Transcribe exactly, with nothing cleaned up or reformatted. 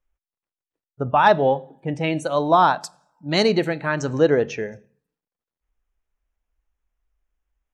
The Bible contains a lot, many different kinds of literature.